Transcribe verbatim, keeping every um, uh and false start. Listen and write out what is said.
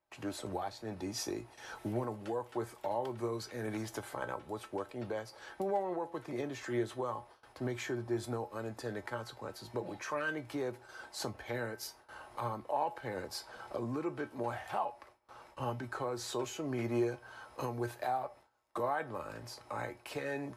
introduced in Washington, D C We want to work with all of those entities to find out what's working best. And we want to work with the industry as well to make sure that there's no unintended consequences. But we're trying to give some parents, um, all parents, a little bit more help uh, because social media um, without guidelines, all right, can